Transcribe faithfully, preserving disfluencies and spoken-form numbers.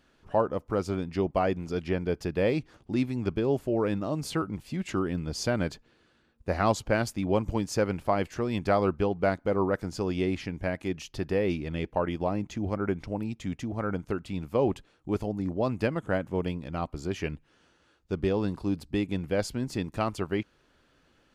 part of President Joe Biden's agenda today, leaving the bill for an uncertain future in the Senate. The House passed the one point seven five trillion dollars Build Back Better reconciliation package today in a party-line two hundred twenty to two hundred thirteen vote, with only one Democrat voting in opposition. The bill includes big investments in conservation